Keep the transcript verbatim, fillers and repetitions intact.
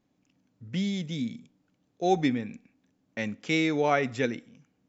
B D Obimin and K Y Jelly